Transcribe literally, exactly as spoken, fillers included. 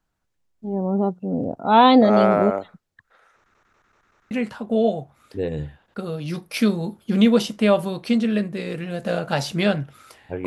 영사 프리미어. 아, 나 ninguna. 아, 를 타고 네. 그 유큐 유니버시티 오브 퀸즐랜드를 갖다가 가시면